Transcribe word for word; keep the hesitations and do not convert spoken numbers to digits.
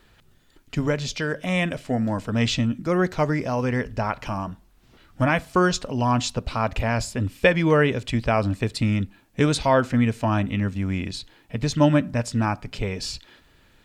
To register and for more information, go to recovery elevator dot com. When I first launched the podcast in February of two thousand fifteen, it was hard for me to find interviewees. At this moment, that's not the case.